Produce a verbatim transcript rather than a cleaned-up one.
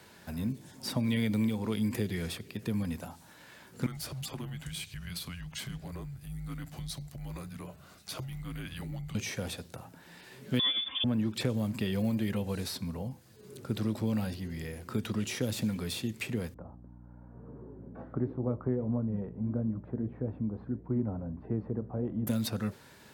아닌 성령의 능력으로 잉태되었기 때문이다. 그런 삼사람이 되시기 위해서 육체에 관한 인간의 본성뿐만 아니라 참 인간의 영혼도 취하셨다. 왜냐하면 육체와 함께 영혼도 잃어버렸으므로 그 둘을 구원하기 위해 그 둘을 취하시는 것이 필요했다. 그리스도가 그의 어머니의 인간 육체를 취하신 것을 부인하는 제세례파의 이단설을